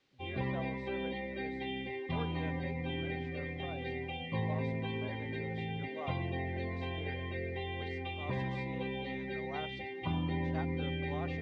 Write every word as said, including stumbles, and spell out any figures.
Dear fellow servant, Timothy, worthy a faithful minister of Christ, who also declared unto us your love in the Spirit. We also see it in the last chapter of Colossians.